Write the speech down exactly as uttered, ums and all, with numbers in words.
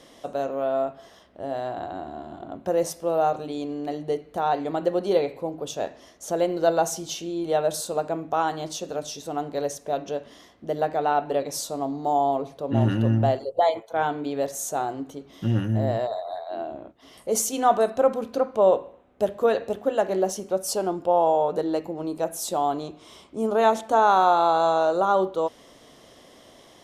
per, eh, per esplorarli nel dettaglio, ma devo dire che comunque c'è, salendo dalla Sicilia verso la Campania, eccetera, ci sono anche le spiagge della Calabria che sono molto molto Mm, belle da entrambi i versanti. mm, Eh, e sì, no, per- però purtroppo per, que- per quella che è la situazione un po' delle comunicazioni, in realtà l'auto